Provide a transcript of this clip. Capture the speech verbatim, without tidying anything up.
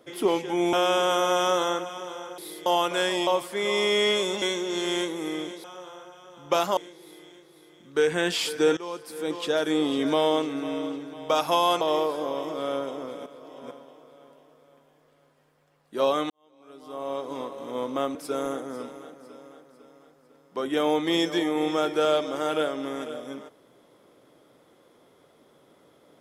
تو بودن خانه یافی بهشت لطف کریمان بهانه یا امام رضا ممتن با یه امیدی اومدم حرمت